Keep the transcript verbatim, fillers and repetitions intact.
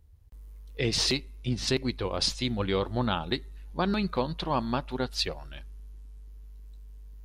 Essi, in seguito a stimoli ormonali, vanno incontro a maturazione.